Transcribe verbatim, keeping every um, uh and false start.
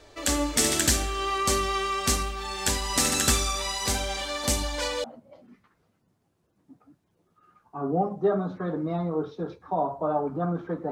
I won't demonstrate a manual assist cough, but I will demonstrate the